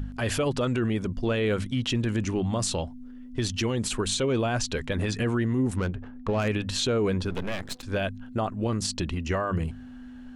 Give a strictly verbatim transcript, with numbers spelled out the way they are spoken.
I felt under me the play of each individual muscle. His joints were so elastic and his every movement glided so into the next that not once did he jar me.